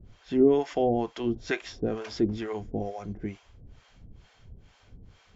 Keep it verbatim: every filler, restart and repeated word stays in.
zero four two six seven six zero four one three.